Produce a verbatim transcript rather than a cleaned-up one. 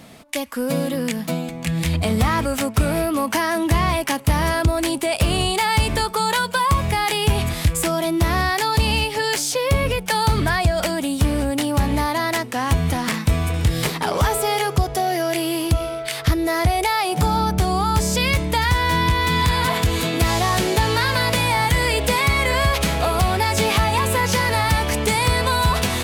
ってくる。選ぶ服も考え方も似ていないところばかり。それなのに不思議と迷う理由にはならなかった。合わせることより離れないことを知った。並んだままで歩いてる同じ速さじゃなくても